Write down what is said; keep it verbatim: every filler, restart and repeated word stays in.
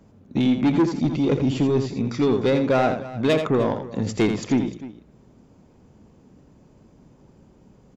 The biggest E T F issuers include Vanguard, BlackRock, and State Street.